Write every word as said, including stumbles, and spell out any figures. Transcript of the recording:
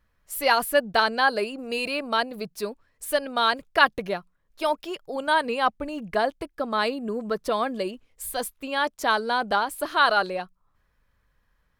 ਸਿਆਸਤਦਾਨਾਂ ਲਈ ਮੇਰੇ ਮਨ ਵਿੱਚੋਂ ਸਨਮਾਨ ਘੱਟ ਗਿਆ ਕਿਉਂਕਿ ਉਨ੍ਹਾਂ ਨੇ ਆਪਣੀ ਗ਼ਲਤ ਕਮਾਈ ਨੂੰ ਬਚਾਉਣ ਲਈ ਸਸਤੀਆਂ ਚਾਲਾਂ ਦਾ ਸਹਾਰਾ ਲਿਆ।